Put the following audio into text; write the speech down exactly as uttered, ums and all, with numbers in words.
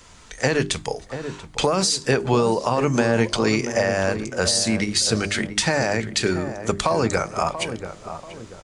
editable. Plus, it will automatically add a C D symmetry tag to the polygon object.